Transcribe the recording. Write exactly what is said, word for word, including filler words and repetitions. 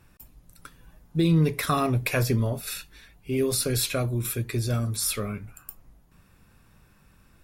Being the Khan of Kasimov, he also struggled for Kazan's throne.